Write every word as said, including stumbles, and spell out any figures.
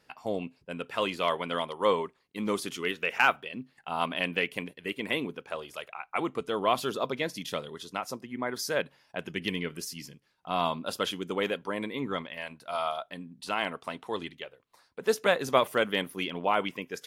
at home than the Pellies are when they're on the road. In those situations, they have been, um, and they can they can hang with the Pellies. Like I, I would put their rosters up against each other, which is not something you might have said at the beginning of the season, um, especially with the way that Brandon Ingram and uh, and Zion are playing poorly together. But this bet is about Fred VanVleet and why we think this